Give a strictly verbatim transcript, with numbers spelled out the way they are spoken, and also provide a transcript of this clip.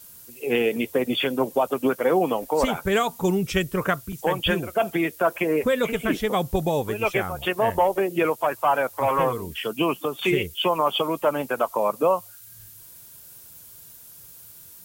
Eh, mi stai dicendo un quattro due tre uno ancora? Sì, però con un centrocampista con un centrocampista che quello che sì, faceva un po' Bove, quello diciamo. che faceva eh. Bove glielo fai fare al Paolo Ruscio, giusto? Sì, sì, sono assolutamente d'accordo.